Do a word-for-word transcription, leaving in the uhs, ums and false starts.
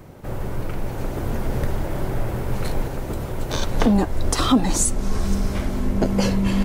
No, Thomas.